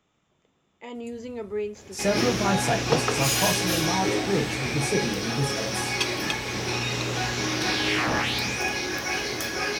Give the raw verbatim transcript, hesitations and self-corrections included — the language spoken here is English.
and using your brains to think. Several bicyclists are crossing a large bridge with the city in the distance.